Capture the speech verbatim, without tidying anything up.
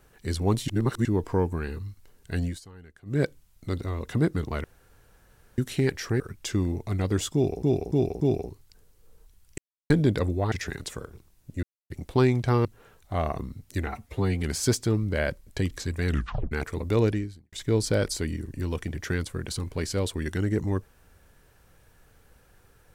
is once you agree to a program and you sign a commit a commitment letter, you can't transfer to another school. School, school, school. Independent of why you transfer, you're getting playing time. Um, you're not playing in a system that takes advantage of your natural abilities and your skill sets. So you you're looking to transfer to someplace else where you're going to get more.